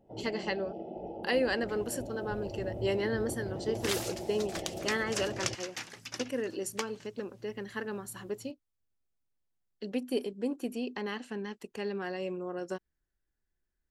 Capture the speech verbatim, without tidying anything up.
دي حاجة حلوة. أيوه، أنا بانبسط وأنا باعمل كده، يعني أنا مثلًا لو شايفة اللي قدّامي يعني أنا عايزة أقول لك على حاجة، فاكر الأسبوع اللي فات لمّا قُلت لك أنا خارجة مع صاحبتي؟ البت البنت دي أنا عارفة إنها بتتكلم عليّا من ورا ضهري.